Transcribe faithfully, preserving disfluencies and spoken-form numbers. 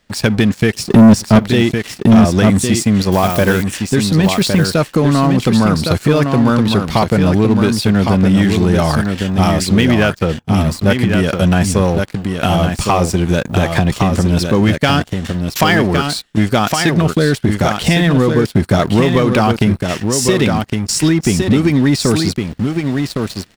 have been fixed in this update. In this uh, latency update. seems a lot uh, better. There's some interesting stuff going on with the M E R Ms. I feel like the M E R Ms are popping a little bit sooner than they usually are. Uh, so maybe that's a that could be a nice little positive that that kind of came from this. But we've got fireworks, we've got signal flares, we've got cannon robots, we've got robo docking, sitting, sleeping, moving resources, moving resources.